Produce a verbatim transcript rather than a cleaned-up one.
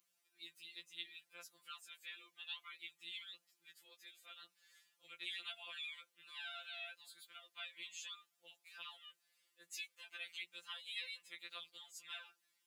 i presskonferenser i fel ord, men han var intervjuad vid två tillfällen. Och det ena var ju när de skulle spela mot Bayern München och han tittar på det klippet, han ger intrycket av att någon som är